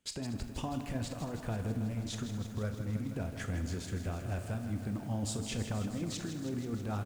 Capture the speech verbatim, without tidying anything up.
Stamped podcast archive at mainstream with brett maybe dot transistor dot f m. You can also check out mainstream radio dot